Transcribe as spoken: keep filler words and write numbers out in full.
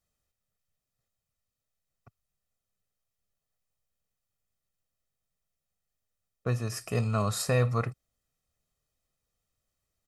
Pues es que no sé, porque